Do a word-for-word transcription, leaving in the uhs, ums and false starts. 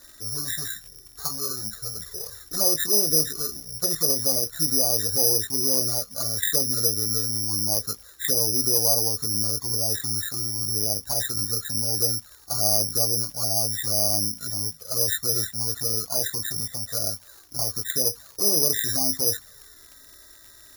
and he was just come really intimidatory. You know, it's really the benefit of uh, T V I as a whole is we're really not uh, segmented into any one market. So we do a lot of work in the medical device industry. We do a lot of passive injection molding, uh, government labs, um, you know, aerospace, military, all sorts of different uh, markets. So really what it's designed for is